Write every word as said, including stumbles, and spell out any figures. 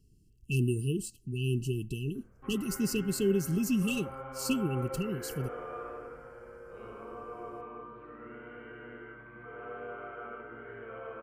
I'm your host, Ryan J. Downey. My guest this episode is Lzzy Hale, singer and guitarist for the